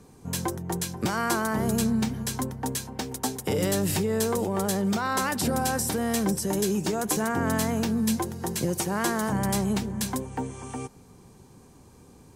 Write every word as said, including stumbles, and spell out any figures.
mine. If you want my trust, then take your time, your time.